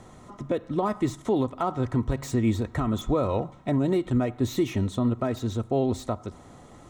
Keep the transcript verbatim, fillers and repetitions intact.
But life is full of other complexities that come as well, and we need to make decisions on the basis of all the stuff that